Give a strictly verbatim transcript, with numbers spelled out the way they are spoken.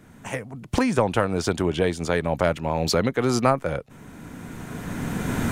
Hey, please don't turn this into a Jason's hating on Patrick Mahomes segment, because this is not that.